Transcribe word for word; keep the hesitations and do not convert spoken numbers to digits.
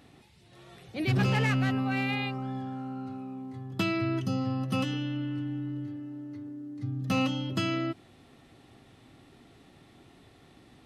Hindi magtalakan, Weng!